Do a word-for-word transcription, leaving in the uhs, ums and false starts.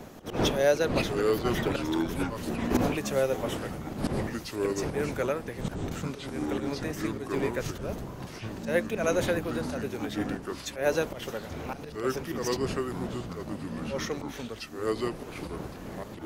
ছয় হাজার পাঁচশো টাকা, অনলি ছয় হাজার পাঁচশো টাকা। মেরুন কালার দেখেন, খুব সুন্দর মেরুন কালারের মধ্যে সিলভার জরির কাজ করা। যারা একটু আলাদা শাড়ি খুঁজছেন তাদের জন্য সেটা ছয় হাজার পাঁচশো টাকা। অসম্ভব সুন্দর, ছয় হাজার পাঁচশো টাকা।